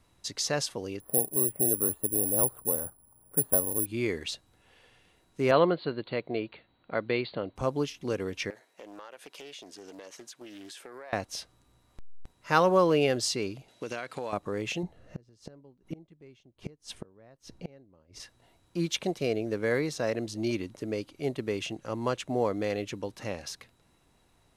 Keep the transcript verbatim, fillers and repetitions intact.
successfully at Saint Louis University and elsewhere for several years. The elements of the technique are based on published literature and modifications of the methods we use for rats. Hallowell E M C, with our cooperation, has assembled intubation kits for rats and mice, each containing the various items needed to make intubation a much more manageable task.